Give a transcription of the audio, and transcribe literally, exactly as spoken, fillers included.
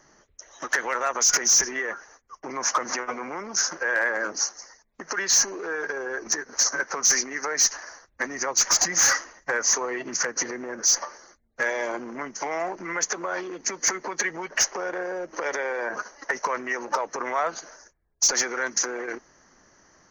porque aguardava-se quem seria o novo campeão do mundo, uh, e por isso, uh, de, de, a todos os níveis, a nível desportivo, uh, foi efetivamente uh, muito bom, mas também aquilo que foi o contributo para, para a economia local, por um lado, ou seja, durante